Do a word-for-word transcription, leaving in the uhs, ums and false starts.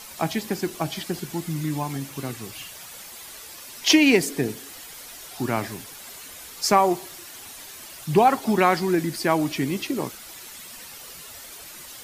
Aceștia se, aceștia se pot numi oameni curajoși. Ce este curajul? Sau doar curajul le lipsea ucenicilor?